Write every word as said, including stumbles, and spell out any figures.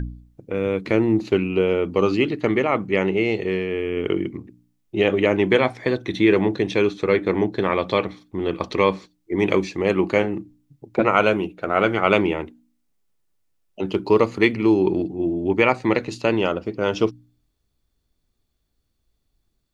آه، كان في البرازيل، كان بيلعب يعني ايه، آه، يعني بيلعب في حتت كتيرة، ممكن شادو سترايكر، ممكن على طرف من الأطراف يمين أو شمال، وكان وكان عالمي، كان عالمي عالمي يعني. كانت الكورة في رجله، و- و- وبيلعب في مراكز تانية على فكرة، أنا شفت.